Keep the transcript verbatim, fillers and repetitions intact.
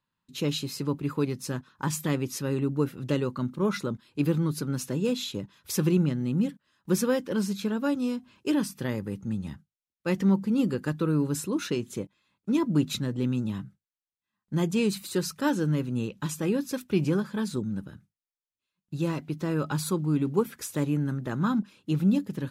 чаще всего приходится оставить свою любовь в далеком прошлом и вернуться в настоящее, в современный мир, вызывает разочарование и расстраивает меня. Поэтому книга, которую вы слушаете, необычна для меня. Надеюсь, все сказанное в ней остается в пределах разумного. Я питаю особую любовь к старинным домам и в некоторых